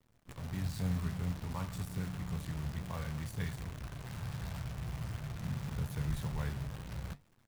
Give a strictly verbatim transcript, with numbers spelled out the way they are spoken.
Van Bilsen returned to Manchester because he would be father in these days. So that's the reason why